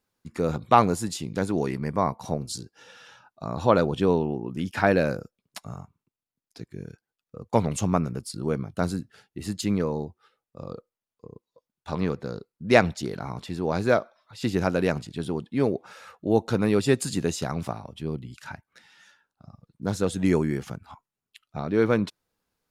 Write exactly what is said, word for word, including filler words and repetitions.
一个很棒的事情，但是我也没办法控制。呃，后来我就离开了啊、呃、这个呃共同创办人的职位嘛，但是也是经由呃呃朋友的谅解啦，其实我还是要谢谢他的谅解，就是我因为我我可能有些自己的想法，我就离开。呃、那时候是六月份哈，啊六月份